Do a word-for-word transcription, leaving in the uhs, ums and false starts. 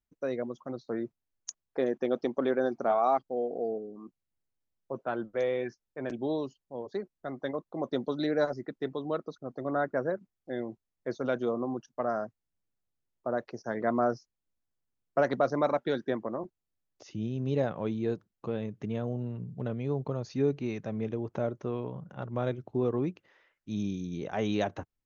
digamos, cuando estoy, que tengo tiempo libre en el trabajo o, o tal vez en el bus, o sí, cuando tengo como tiempos libres, así que tiempos muertos, que no tengo nada que hacer, eh, eso le ayuda a uno mucho para, para que salga más, para que pase más rápido el tiempo, ¿no? Sí, mira, hoy yo co- eh, tenía un, un amigo, un conocido que también le gusta harto armar el cubo de Rubik y hay hartas